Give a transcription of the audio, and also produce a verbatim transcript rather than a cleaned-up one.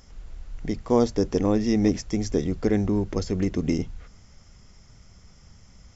because the technology makes things that you couldn't do possible today